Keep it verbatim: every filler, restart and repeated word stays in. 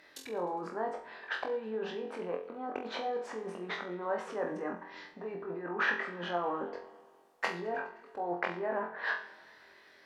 Успела узнать, что ее жители не отличаются излишним милосердием, да и поберушек не жалуют. Кьер, Пол Кьера